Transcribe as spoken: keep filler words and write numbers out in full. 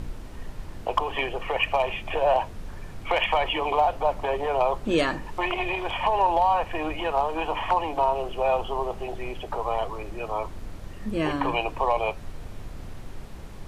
Of course, he was a fresh-faced, uh, fresh-faced young lad back then, you know. Yeah. But he, he was full of life. He, you know, he was a funny man as well. Some of the things he used to come out with, you know. Yeah. He'd come in and put on a